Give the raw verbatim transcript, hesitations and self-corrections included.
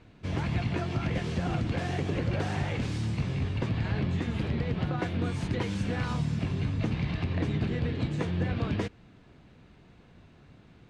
Mistakes now, and you've given each of them a